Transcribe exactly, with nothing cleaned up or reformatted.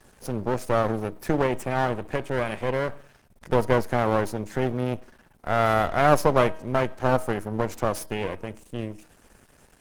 in Bushville, who's a two-way talent, he's a pitcher and a hitter. Those guys kind of always intrigue me. Uh, I also like Mike Pelfrey from Wichita State. I think he